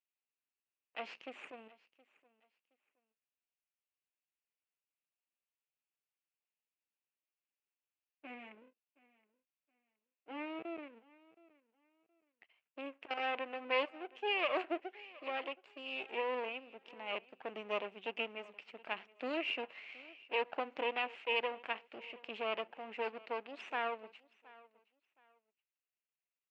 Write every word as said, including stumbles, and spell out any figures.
Acho que sim, acho que sim, acho que sim. Hum, hum, hum. Então era no mesmo que eu. E olha que eu lembro que na época, quando ainda era videogame mesmo, que tinha o cartucho, eu comprei na feira um cartucho que já era com o jogo todo salvo. Tipo,